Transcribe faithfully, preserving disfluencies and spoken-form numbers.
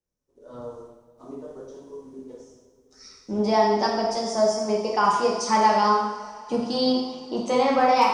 अमिताभ बच्चन को मुझे अमिताभ बच्चन सर से मिलके काफी अच्छा लगा, क्योंकि इतने बड़े